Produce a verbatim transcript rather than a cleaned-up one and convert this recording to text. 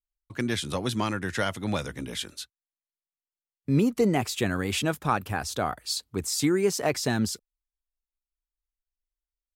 Conditions. Always monitor traffic and weather conditions. Meet the next generation of podcast stars with SiriusXM's